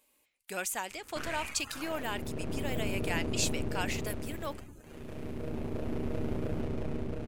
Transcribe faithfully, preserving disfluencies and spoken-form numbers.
Görselde fotoğraf çekiliyorlar gibi bir araya gelmiş ve karşıda bir nokta